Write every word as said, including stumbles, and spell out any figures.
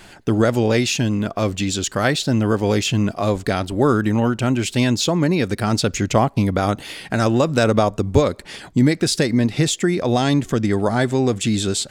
the revelation of Jesus Christ and the revelation of God's Word in order to understand so many of the concepts you're talking about. And I love that about the book. You make the statement, history aligned for the arrival of Jesus